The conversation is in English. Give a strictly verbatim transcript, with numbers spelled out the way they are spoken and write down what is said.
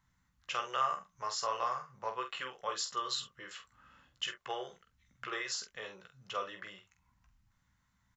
Chana Masala Barbecued Oysters with Chipotle Glaze and Jalebi